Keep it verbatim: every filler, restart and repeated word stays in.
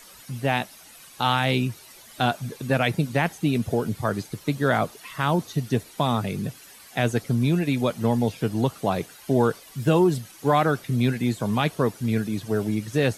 that I uh, that I think that's the important part, is to figure out how to define as a community what normal should look like for those broader communities or micro communities where we exist,